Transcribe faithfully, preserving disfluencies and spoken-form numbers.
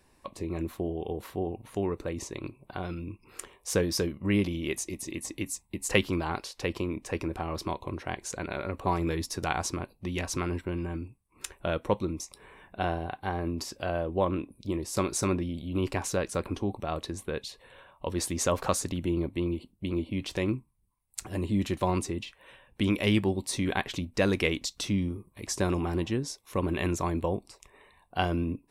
and for or for for replacing. Um, so so really, it's it's it's it's it's taking that, taking taking the power of smart contracts and, and applying those to that asset, the asset management um, uh, problems. Uh, and uh, one, you know, some some of the unique aspects I can talk about is that obviously self custody being a being being a huge thing and a huge advantage. Being able to actually delegate to external managers from an Enzyme Vault. Um,